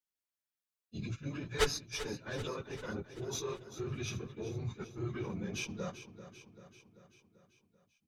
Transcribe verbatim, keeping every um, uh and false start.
Die Geflügelpest stellt eindeutig eine große persönliche Bedrohung für Vögel und Menschen dar.